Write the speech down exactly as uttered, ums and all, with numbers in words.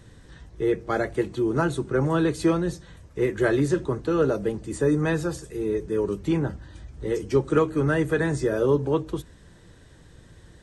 eh, para que el Tribunal Supremo de Elecciones eh, realice el conteo de las veintiséis mesas eh, de Orotina. Eh, yo creo que una diferencia de dos votos